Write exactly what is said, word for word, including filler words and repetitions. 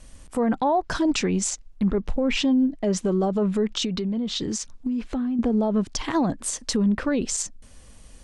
For in all countries, in proportion as the love of virtue diminishes, we find the love of talents to increase.